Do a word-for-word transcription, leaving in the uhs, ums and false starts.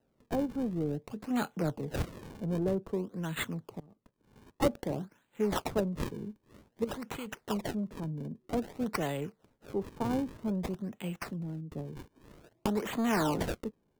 over a year picking up rubbish in a local national park. Edgar, who's twenty, visited Eaton Canyon every day for five hundred eighty-nine days, and it's now the